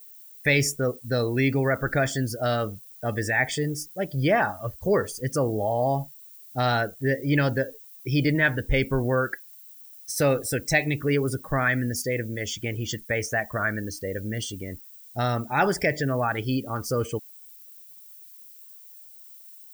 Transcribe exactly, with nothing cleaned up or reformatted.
face the, the legal repercussions of, of his actions? Like, yeah, of course. It's a law. Uh, the, you know, the he didn't have the paperwork. So so technically it was a crime in the state of Michigan. He should face that crime in the state of Michigan. Um, I was catching a lot of heat on social